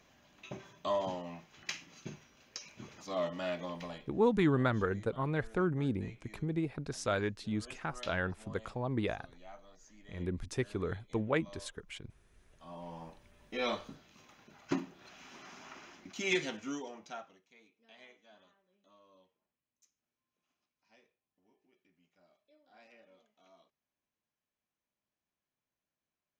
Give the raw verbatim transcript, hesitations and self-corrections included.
Um, sorry, man, going blank. It will be remembered that on their third meeting, the committee had decided to use cast iron for the Columbiad, and in particular, the white description. Um, yeah. The kids have drew on top of the cake. I had got a, uh, I had, what would it be called? I had a, uh,